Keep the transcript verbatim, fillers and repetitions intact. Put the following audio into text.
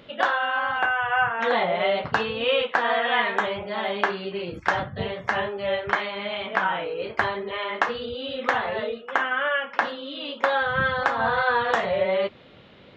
काल की करन गई रे सत्संग में आए तन दी भैया की गाल